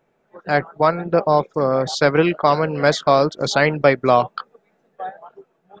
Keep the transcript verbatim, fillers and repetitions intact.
at one of uh, several common mess halls assigned by block.